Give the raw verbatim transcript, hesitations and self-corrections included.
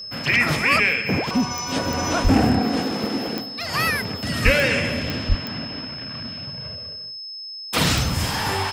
Defeated! Game!